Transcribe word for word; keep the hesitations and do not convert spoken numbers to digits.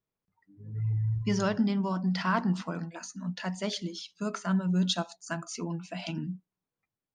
Wir sollten den Worten Taten folgen lassen und tatsächlich wirksame Wirtschaftssanktionen verhängen.